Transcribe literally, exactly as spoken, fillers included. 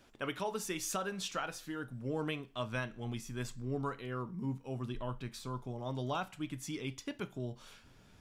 Now we call this a sudden stratospheric warming event when we see this warmer air move over the Arctic Circle. And on the left, we could see a typical